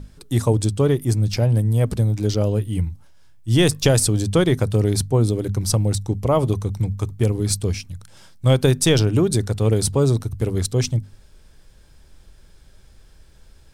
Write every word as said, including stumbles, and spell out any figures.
их аудитория изначально не принадлежала им. Есть часть аудитории, которые использовали «Комсомольскую правду» как, ну, как первоисточник. Но это те же люди, которые используют как первоисточник